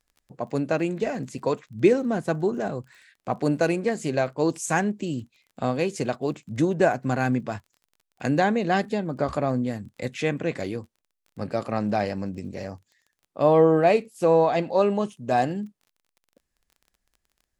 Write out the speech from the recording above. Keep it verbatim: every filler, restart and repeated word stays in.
Papunta rin diyan si Coach Vilma Sabulaw, papunta rin diyan sila Coach Santi, okey, sila Coach Juda at marami pa. Ang dami, lahat yan magkaka-crown yan. At siyempre kayo, magka-crown diamond din kayo. Alright, so I'm almost done.